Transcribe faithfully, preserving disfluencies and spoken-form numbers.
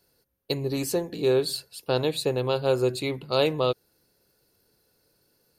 In recent years, Spanish cinema has achieved high marks.